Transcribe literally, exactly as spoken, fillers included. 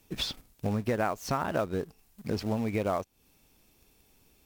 When we get outside of it is when we get out